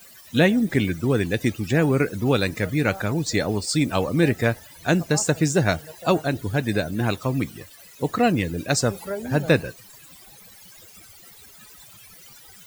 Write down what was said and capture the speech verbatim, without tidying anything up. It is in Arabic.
لا يمكن للدول التي تجاور دولا كبيرة كروسيا أو الصين أو أمريكا أن تستفزها أو أن تهدد أمنها القومي. أوكرانيا للأسف هددت.